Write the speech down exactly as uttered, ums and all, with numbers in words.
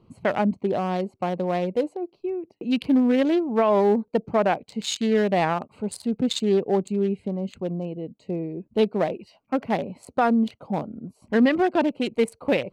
They're under the eyes, by the way. They're so cute. You can really roll the product to sheer it out for a super sheer or dewy finish when needed too. They're great. Okay, sponge cons. Remember, I've got to keep this quick.